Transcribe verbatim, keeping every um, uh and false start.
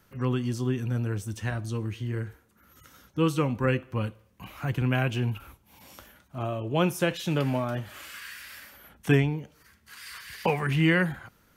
really easily. And then there's the tabs over here. Those don't break, but I can imagine uh, one section of my thing over here,